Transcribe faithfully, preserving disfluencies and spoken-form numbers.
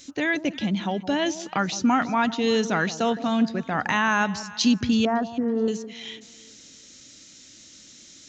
there that can help us, our smartwatches, our cell phones with our apps, G P Ss.